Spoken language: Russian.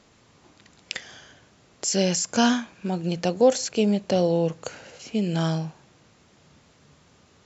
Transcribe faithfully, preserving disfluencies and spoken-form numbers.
цска магнитогорский металлург финал